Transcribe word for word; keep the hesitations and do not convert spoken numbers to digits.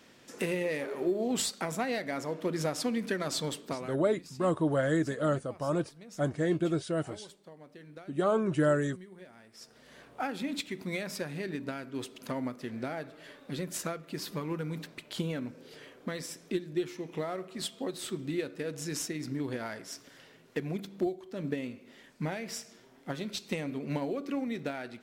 É, os, as A I Hs, autorização de internação hospitalar. The weight broke away the earth upon it and came to the surface. Young Jerry. A gente que conhece a realidade do hospital maternidade, a gente sabe que esse valor é muito pequeno, mas ele deixou claro que isso pode subir até dezesseis mil reais. É muito pouco também, mas a gente tendo uma outra unidade